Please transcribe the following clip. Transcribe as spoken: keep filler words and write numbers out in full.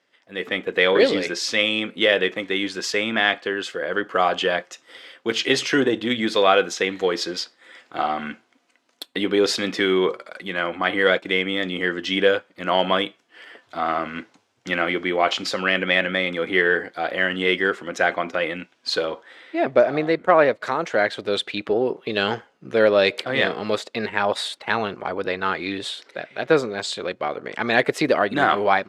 And they think that they always really? use the same, yeah, they think they use the same actors for every project, which is true. They do use a lot of the same voices. Um, you'll be listening to, you know, My Hero Academia, and you hear Vegeta in All Might. Um, you know, you'll be watching some random anime, and you'll hear uh, Eren Yeager from Attack on Titan. So yeah, but I mean, um, they probably have contracts with those people. You know, they're like, oh, yeah. you know, almost in-house talent. Why would they not use that? That doesn't necessarily bother me. I mean, I could see the argument no. of why it